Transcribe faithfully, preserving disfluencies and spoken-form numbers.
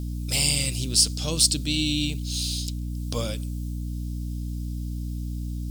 man, he was supposed to be, but